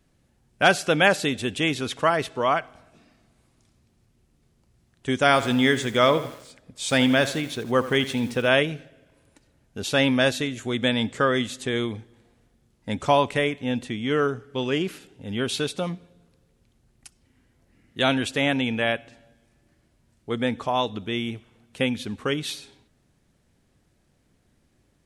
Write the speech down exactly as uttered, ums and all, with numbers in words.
That's the message that Jesus Christ brought two thousand years ago. Same message that we're preaching today. The same message we've been encouraged to inculcate into your belief, in your system. The understanding that we've been called to be kings and priests.